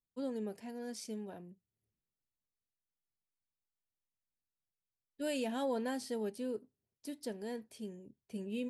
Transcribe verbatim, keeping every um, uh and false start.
不懂你有没有看过那个新闻？对，然后我那时我就就整个挺挺郁